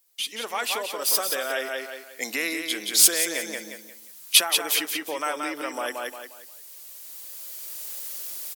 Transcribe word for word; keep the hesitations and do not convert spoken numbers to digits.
Even if I show up on a Sunday and I engage and sing and, and chat with a few people and I leave and I'm like,